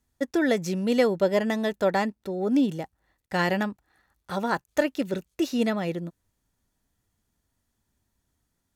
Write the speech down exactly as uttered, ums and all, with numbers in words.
അടുത്തുള്ള ജിമ്മിലെ ഉപകരണങ്ങൾ തൊടാൻ തോന്നിയില്ല, കാരണം അവ അത്രയ്ക്ക് വൃത്തിഹീനമായിരുന്നു.